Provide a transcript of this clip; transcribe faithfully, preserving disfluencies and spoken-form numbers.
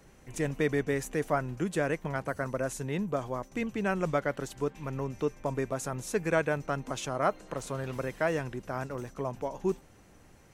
Irjen P B B Stefan Dujarric mengatakan pada Senin bahwa pimpinan lembaga tersebut menuntut pembebasan segera dan tanpa syarat personil mereka yang ditahan oleh kelompok Hut